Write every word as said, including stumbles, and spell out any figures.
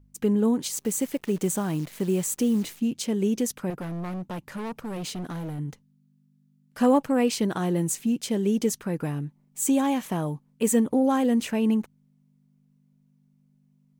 has been launched specifically designed for the esteemed Future Leaders program run by Cooperation Ireland. Cooperation Ireland's Future Leaders program, C I F L, is an all-Ireland training